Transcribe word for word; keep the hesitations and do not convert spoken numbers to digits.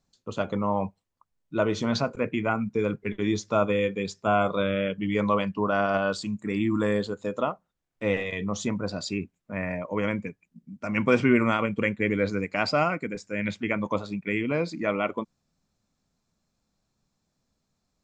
O sea, que no... La visión esa trepidante del periodista de, de estar eh, viviendo aventuras increíbles, etcétera, eh, no siempre es así. Eh, obviamente, también puedes vivir una aventura increíble desde casa, que te estén explicando cosas increíbles y hablar con